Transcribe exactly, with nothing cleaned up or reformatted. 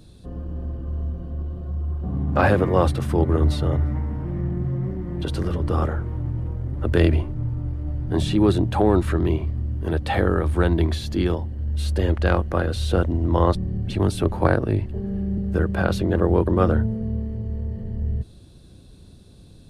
I haven't lost a full-grown son. Just a little daughter. A baby. And she wasn't torn from me in a terror of rending steel, stamped out by a sudden monster. She went so quietly that her passing never woke her mother.